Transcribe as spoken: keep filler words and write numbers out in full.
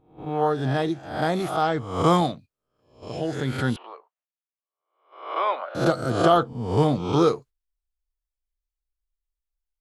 More than ninety, ninety-five, boom. The whole thing turns blue. Oh my. A dark, boom, blue.